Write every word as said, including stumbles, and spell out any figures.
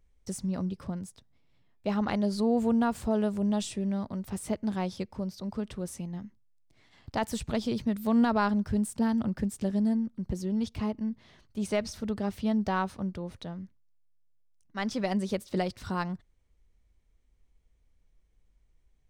es mir um die Kunst. Wir haben eine so wundervolle, wunderschöne und facettenreiche Kunst- und Kulturszene. Dazu spreche ich mit wunderbaren Künstlern und Künstlerinnen und Persönlichkeiten, die ich selbst fotografieren darf und durfte. Manche werden sich jetzt vielleicht fragen,